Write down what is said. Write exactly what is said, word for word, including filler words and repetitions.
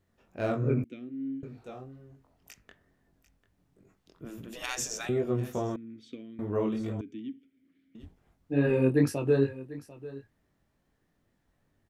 Ähm, dann, dann, wie heißt die Sängerin vom Song Rolling in the Deep? Äh, Dings Adele, Dings Adele.